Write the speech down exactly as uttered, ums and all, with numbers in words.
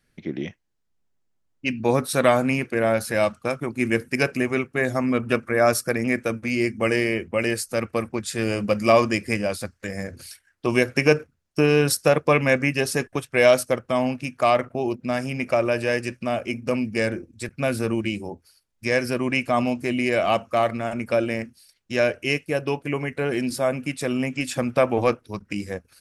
के लिए। ये बहुत सराहनीय प्रयास है आपका, क्योंकि व्यक्तिगत लेवल पे हम अब जब प्रयास करेंगे तब भी एक बड़े बड़े स्तर पर कुछ बदलाव देखे जा सकते हैं। तो व्यक्तिगत स्तर पर मैं भी जैसे कुछ प्रयास करता हूँ कि कार को उतना ही निकाला जाए जितना एकदम गैर जितना जरूरी हो। गैर जरूरी कामों के लिए आप कार ना निकालें। या एक या दो किलोमीटर इंसान की चलने की क्षमता बहुत होती है,